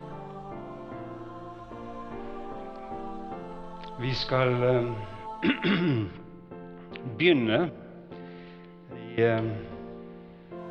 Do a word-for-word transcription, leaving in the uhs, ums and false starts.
Vi skal begynne i